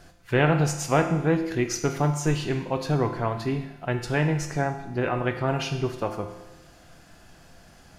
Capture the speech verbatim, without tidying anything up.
Während des Zweiten Weltkriegs befand sich im Otero County ein Trainingscamp der amerikanischen Luftwaffe.